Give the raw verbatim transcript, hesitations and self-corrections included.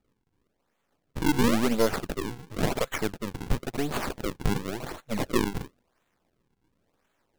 The university is structured into verticals of universe and phase.